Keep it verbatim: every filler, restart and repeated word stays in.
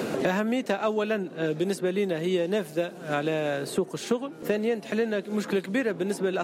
أهميتها أولا بالنسبة لنا هي نافذة على سوق الشغل، ثانيا تحل لنا مشكلة كبيرة بالنسبة